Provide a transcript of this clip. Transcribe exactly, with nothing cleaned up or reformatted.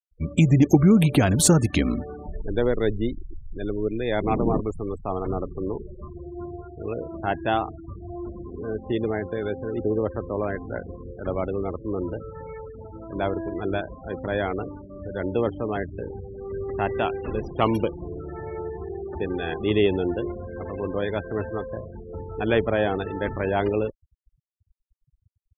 ഇതിനെ ഉപയോഗിക്കാനും സാധിക്കും. എൻ്റെ പേര് റജി. നിലമ്പൂരിൽ ഏറനാട് മാർബിൾസ് എന്ന സ്ഥാപനം നടത്തുന്നു. ഞങ്ങൾ ടാറ്റ സ്റ്റീലുമായിട്ട് ഏകദേശം ഇരുപത് വർഷത്തോളമായിട്ട് ഇടപാടുകൾ നടത്തുന്നുണ്ട്. എല്ലാവർക്കും നല്ല അഭിപ്രായമാണ്. രണ്ട് വർഷമായിട്ട് ടാറ്റ സ്റ്റംപ് പിന്നെ ഡീൽ ചെയ്യുന്നുണ്ട്. അപ്പോൾ കൊണ്ടുപോയ കസ്റ്റമേഴ്സിനൊക്കെ നല്ല അഭിപ്രായമാണ്. ഇതിൻ്റെ ട്രയാങ്കിൾ